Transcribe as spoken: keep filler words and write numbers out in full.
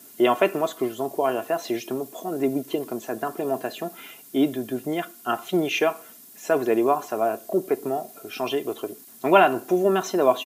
Et en fait, moi, ce que je vous encourage à faire, c'est justement prendre des week-ends comme ça d'implémentation et de devenir un finisher. Ça, vous allez voir, ça va complètement changer votre vie. Donc voilà, donc pour vous remercier d'avoir suivi